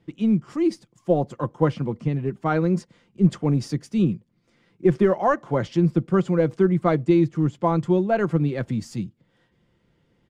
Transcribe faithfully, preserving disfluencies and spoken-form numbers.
increased false or questionable candidate filings in twenty sixteen. If there are questions, the person would have thirty-five days to respond to a letter from the F E C.